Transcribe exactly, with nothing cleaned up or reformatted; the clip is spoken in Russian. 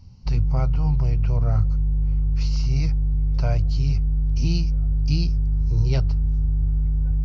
Ты подумай, дурак, все таки и и нет.